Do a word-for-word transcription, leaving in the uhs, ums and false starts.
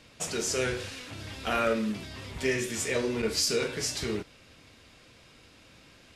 So um, there's this element of circus to it.